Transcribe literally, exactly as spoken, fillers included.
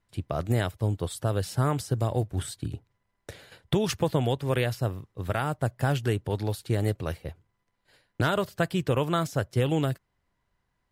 ti padne a v tomto stave sám seba opustí. Tu už potom otvoria sa vráta každej podlosti a nepleche. Národ takýto rovná sa telu, na